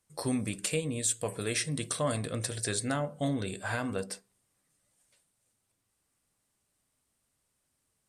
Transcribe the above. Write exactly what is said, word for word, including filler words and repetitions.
Kumbhikani's population declined until it is now only a hamlet.